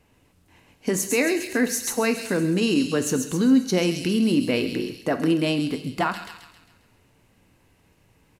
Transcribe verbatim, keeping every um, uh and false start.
His very first toy from me was a Blue Jay Beanie Baby that we named Duck